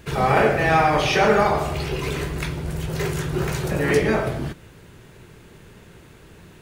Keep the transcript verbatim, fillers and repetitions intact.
All right, now shut it off. And there you go.